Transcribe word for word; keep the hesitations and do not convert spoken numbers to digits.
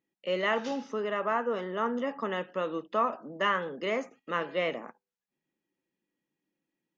El álbum fue grabado en Londres con el productor Dan "Grease" McGrath.